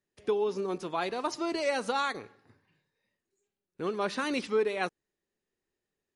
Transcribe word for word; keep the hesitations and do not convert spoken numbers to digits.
Dosen und so weiter. Was würde er sagen? Nun, wahrscheinlich würde er